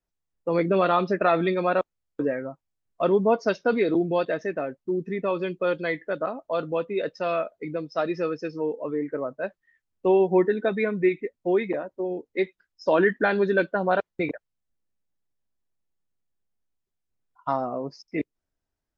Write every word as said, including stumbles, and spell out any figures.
तो हम एकदम आराम से ट्रैवलिंग हमारा हो जाएगा। और वो बहुत सस्ता भी है, रूम बहुत ऐसे था, टू थ्री थाउजेंड पर नाइट का था, और बहुत ही अच्छा, एकदम सारी सर्विसेज वो अवेल करवाता है। तो होटल का भी हम देख हो ही गया, तो एक सॉलिड प्लान मुझे लगता है हमारा बन ही गया। हाँ उसके